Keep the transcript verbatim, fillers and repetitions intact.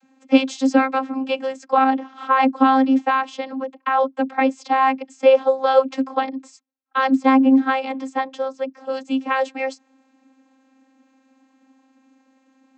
Paige DeZorbo from Giggly Squad. High quality fashion without the price tag. Say hello to Quince. I'm snagging high-end essentials like cozy cashmeres,